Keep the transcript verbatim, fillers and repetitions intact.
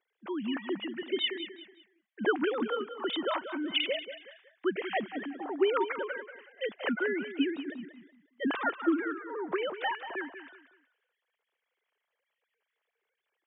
Go usage of the fisheries. The whaleboat pushes off from the ship with the headset or whale killer as temporary steersman, and the harpooner or whale faster.